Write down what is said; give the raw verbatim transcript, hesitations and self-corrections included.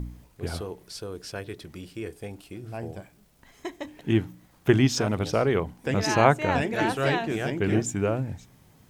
We're yeah. so so excited to be here. Thank you. Like that. Y feliz aniversario. Thank you. Gracias, gracias. Thank you. Felicidades.